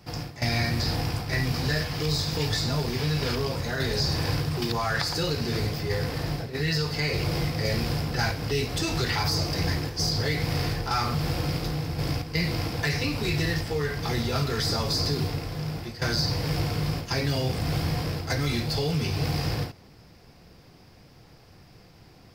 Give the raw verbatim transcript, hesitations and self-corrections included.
and and let those folks know, even in the rural areas who are still living in fear, that it is okay, and that they too could have something like this, right? Um, and I think we did it for our younger selves too, because I know, I know you told me